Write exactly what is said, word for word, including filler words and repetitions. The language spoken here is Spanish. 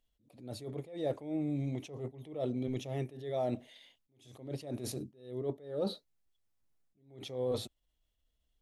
Nació porque había como un choque cultural, donde mucha gente llegaban, muchos comerciantes eh, de europeos, y muchos